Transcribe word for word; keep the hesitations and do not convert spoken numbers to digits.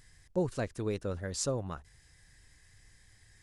Both like to wait on her so much.